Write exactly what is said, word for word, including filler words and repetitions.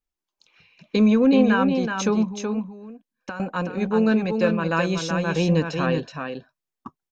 Im Juni nahm die Chung-Hoon dann an Übungen mit der malayischen Marine teil.